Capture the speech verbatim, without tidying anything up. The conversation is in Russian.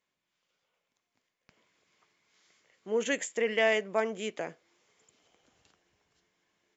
мужик стреляет бандита